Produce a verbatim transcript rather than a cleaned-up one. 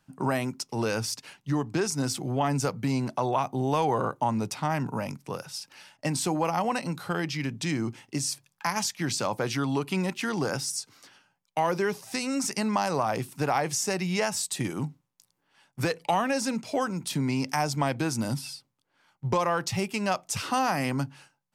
ranked list, your business winds up being a lot lower on the time ranked list. And so what I want to encourage you to do is ask yourself, as you're looking at your lists, are there things in my life that I've said yes to that aren't as important to me as my business, but are taking up time